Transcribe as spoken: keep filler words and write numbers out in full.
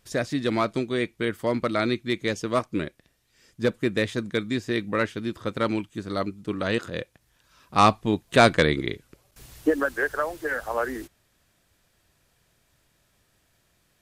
सियासी जमातों को एक प्लेटफॉर्म पर लाने के लिए एक ऐसे वक्त में जबकि दहशतगर्दी से एक बड़ा शदीद खतरा मुल्क की सलामती तो लाहिक है, आप क्या करेंगे? ये मैं देख रहा हूँ कि हमारी